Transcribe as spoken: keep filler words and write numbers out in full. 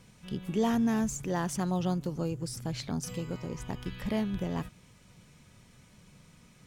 Dla nas, dla samorządu województwa śląskiego to jest taki crème de la